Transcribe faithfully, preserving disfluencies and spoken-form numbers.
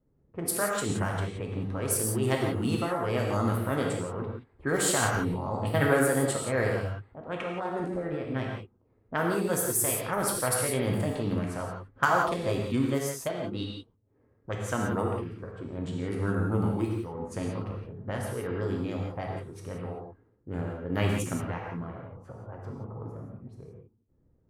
construction project taking place, and we had to weave our way along a frontage road through a shopping mall and a residential area at like eleven thirty at night. Now, needless to say, I was frustrated and thinking to myself, how can they do this to me? Like some road construction engineers were in a room a week ago and saying, okay, the best way to really nail that is to schedule, you know, the night he's coming back from my house. So that's what we'll close down Wednesday.